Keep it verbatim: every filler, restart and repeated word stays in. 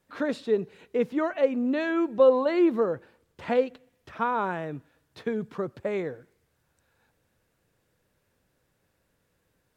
Christian, if you're a new believer, take time to prepare.